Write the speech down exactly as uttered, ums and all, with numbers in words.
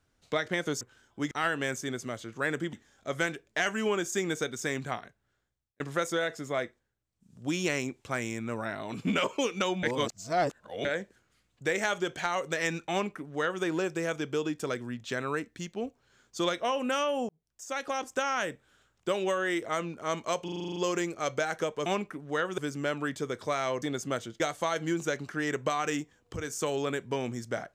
Black Panthers, we Iron Man seeing this message. Random people, Avenger, everyone is seeing this at the same time. And Professor X is like, we ain't playing around. No, no more. Okay. They have the power, and on wherever they live, they have the ability to like regenerate people. So like, oh no, Cyclops died. Don't worry, I'm I'm uploading a backup of on wherever his memory to the cloud in this message. Got five mutants that can create a body, put his soul in it, boom, he's back.